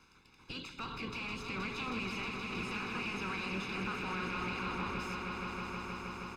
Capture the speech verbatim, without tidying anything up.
Each book contains the original music exactly as arranged and performed on the albums.